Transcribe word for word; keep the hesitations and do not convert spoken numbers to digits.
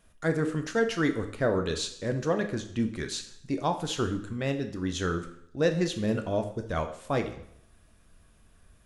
Either from treachery or cowardice, Andronicus Ducas, the officer who commanded the reserve, led his men off without fighting.